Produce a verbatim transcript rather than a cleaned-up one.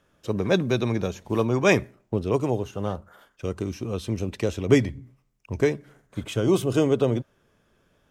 עכשיו באמת בבית המקדש כולם היו באים. זאת אומרת, זה לא כמו ראש השנה, שרק היו עושים שם תקיעה של הבית דין, אוקיי? כי כשהיו שמחים בבית המקדש,